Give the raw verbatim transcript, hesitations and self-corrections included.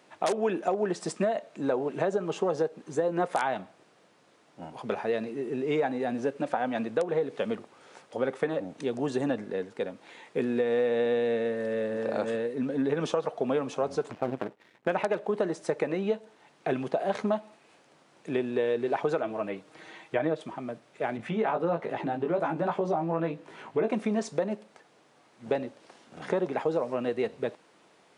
اول اول استثناء لو هذا المشروع ذات ذات نفع عام، واخد بالك يعني ايه يعني يعني ذات نفع عام، يعني الدوله هي اللي بتعمله، واخد بالك فين يجوز هنا الكلام اللي هي المشروعات الحكوميه والمشروعات ذات نفع. ثاني حاجه الكتل السكنيه المتاخمه للاحوزه العمرانيه. يعني ايه يا استاذ محمد؟ يعني في حضرتك احنا دلوقتي عندنا احوزه عمرانيه، ولكن في ناس بنت بنت خارج الاحوزه العمرانيه ديت،